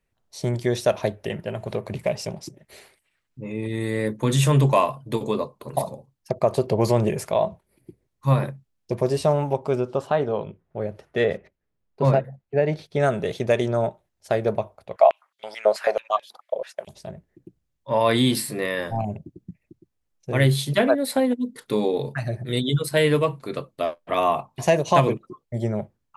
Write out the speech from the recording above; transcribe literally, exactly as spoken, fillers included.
進級したら入ってみたいなことを繰り返してますね。えー、ポジションとかどこだったんですあ、か？サッカーちょっとご存知ですか？はい。でポジション僕ずっとサイドをやってて、とさはい。左利きなんで左のサイドバックとか、右のサイドバックとかをしてましたね。ああ、いいっすね。はい。それで、あれ、左のサイドバックとはいはいはい、右のサイドバックだったら、サイドハーフ、多分、右の。